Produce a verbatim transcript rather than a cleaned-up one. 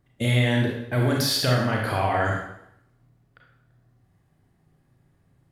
And I went to start my car